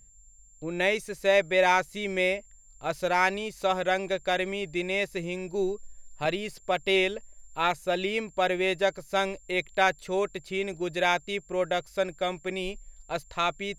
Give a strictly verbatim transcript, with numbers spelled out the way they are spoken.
उन्नैस सए बेरासीमे, असरानी सह रङ्गकर्मी दिनेश हिंगू, हरीश पटेल आ सलीम परवेजक सङ्ग एकटा छोटछीन गुजराती प्रोडक्शन कम्पनी स्थापित कयलनि।